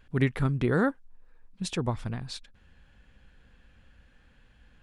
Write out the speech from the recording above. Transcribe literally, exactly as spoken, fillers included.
Would it come dearer? Mister Boffin asked.